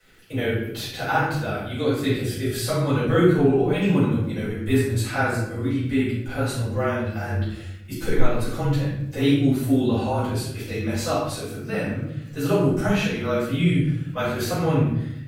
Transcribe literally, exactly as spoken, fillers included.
you know, to, to add to that, you've got to think if, if someone, a broker or anyone, you know, in business has a really big personal brand and is putting out lots of content, they will fall the hardest if they mess up. So for them, there's a lot more pressure. You know, like for you, like if someone